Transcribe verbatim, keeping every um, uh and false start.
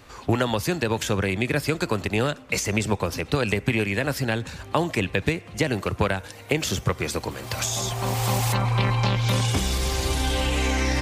Una moción de Vox sobre inmigración que continúa ese mismo concepto, el de prioridad nacional, aunque el P P ya lo incorpora en sus propios documentos.